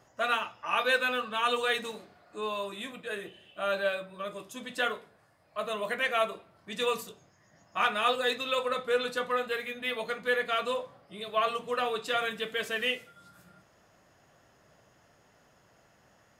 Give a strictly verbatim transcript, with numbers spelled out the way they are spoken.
తన ఆవేదనను నాలుగు ఐదు మనకు చూపించాడు అతను. ఒకటే కాదు విజువల్స్, ఆ నాలుగు ఐదుల్లో కూడా పేర్లు చెప్పడం జరిగింది. ఒకరి పేరే కాదు, వాళ్ళు కూడా వచ్చారని చెప్పేసి.